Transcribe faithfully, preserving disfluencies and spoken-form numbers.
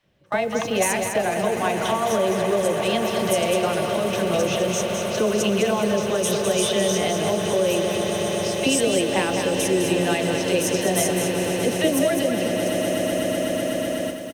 Privacy Act that I hope my colleagues will advance today on a cloture motion so we can get on this legislation and hopefully speedily pass it through the United States Senate. It's been more than